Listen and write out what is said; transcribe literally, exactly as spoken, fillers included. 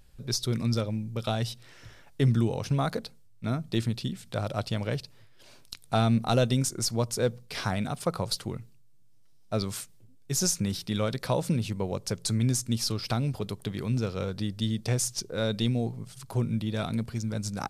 bist du in unserem Bereich im Blue Ocean Market, ne? Definitiv, da hat Artyom recht. Ähm, allerdings ist WhatsApp kein Abverkaufstool. Also f- ist es nicht. Die Leute kaufen nicht über WhatsApp, zumindest nicht so Stangenprodukte wie unsere. Die, die Test-Demo-Kunden, die da angepriesen werden, sind